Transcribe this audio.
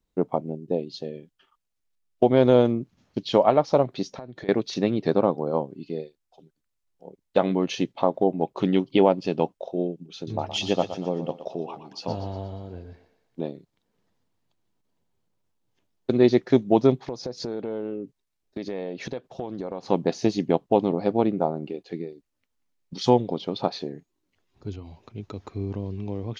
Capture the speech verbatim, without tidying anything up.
봤는데 이제 보면은 그쵸 안락사랑 비슷한 궤로 진행이 되더라고요. 이게 뭐 약물 주입하고 뭐 근육 이완제 넣고 무슨 음, 마취제 같은 걸 넣고 하면서 아, 네네. 네. 근데 이제 그 모든 프로세스를 이제 휴대폰 열어서 메시지 몇 번으로 해버린다는 게 되게 무서운 거죠, 사실. 그죠. 그러니까 그런 걸